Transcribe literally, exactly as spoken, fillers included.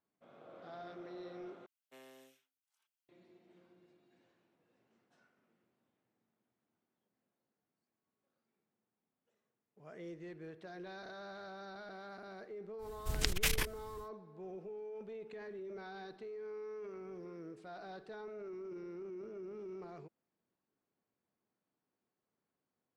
آمين. وإذ ابتلى إبراهيم ربه بكلمات فأتمه